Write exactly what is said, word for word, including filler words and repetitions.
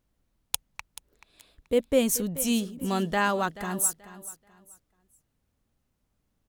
Pepensu di manda wakansi.